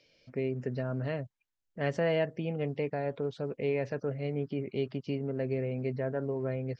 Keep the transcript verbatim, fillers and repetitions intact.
पे इंतजाम है। ऐसा है यार, तीन घंटे का है तो सब एक, ऐसा तो है नहीं कि एक ही चीज में लगे रहेंगे, ज्यादा लोग आएंगे